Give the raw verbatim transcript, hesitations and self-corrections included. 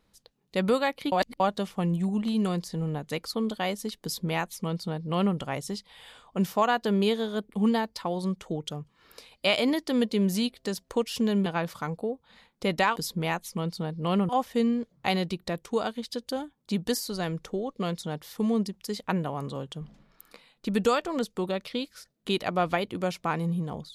Der Bürgerkrieg dauerte von Juli neunzehnhundertsechsunddreißig bis März neunzehnhundertneununddreißig und forderte mehrere hunderttausend Tote. Er endete mit dem Sieg des putschenden General Franco, der da bis März neunzehnhundertneunundneunzig daraufhin eine Diktatur errichtete, die bis zu seinem Tod neunzehnhundertfünfundsiebzig andauern sollte. Die Bedeutung des Bürgerkriegs geht aber weit über Spanien hinaus.